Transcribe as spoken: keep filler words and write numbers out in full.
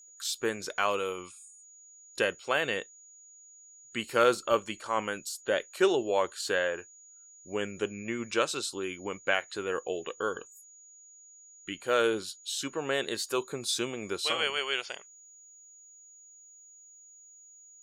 spins out of Dead Planet because of the comments that Kilowog said when the new Justice League went back to their old Earth. Because Superman is still consuming the sun. Wait, wait, wait, wait a second.